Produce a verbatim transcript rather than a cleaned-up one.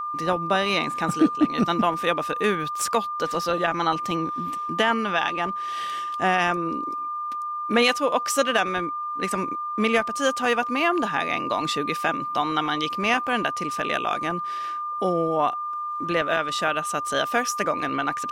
jobba i regeringskansliet längre, utan de får jobba för utskottet och så gör man allting den vägen. Um, men jag tror också det där med liksom, Miljöpartiet har ju varit med om det här en gång tjugo femton när man gick med på den där tillfälliga lagen och blev överkörda så att säga första gången men accepterade